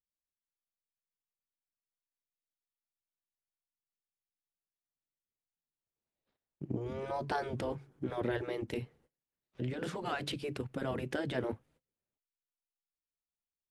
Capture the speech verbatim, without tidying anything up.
No tanto, no realmente. Yo los jugaba de chiquito, pero ahorita ya no.